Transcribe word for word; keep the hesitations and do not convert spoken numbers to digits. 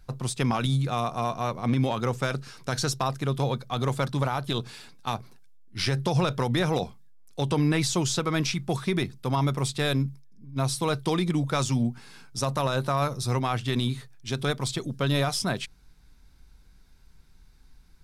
prostě malý a, a, a mimo Agrofert, tak se zpátky do toho Agrofertu vrátil. A že tohle proběhlo, o tom nejsou sebe menší pochyby. To máme prostě na stole tolik důkazů za ta léta shromážděných, že to je prostě úplně jasné.